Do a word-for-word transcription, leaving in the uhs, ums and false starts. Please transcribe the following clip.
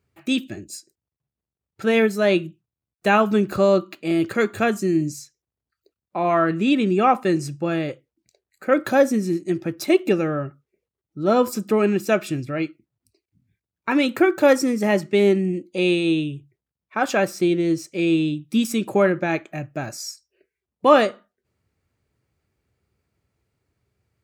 defense. Players like Dalvin Cook and Kirk Cousins are leading the offense, but Kirk Cousins in particular loves to throw interceptions, right? I mean, Kirk Cousins has been a, how should I say this, a decent quarterback at best. But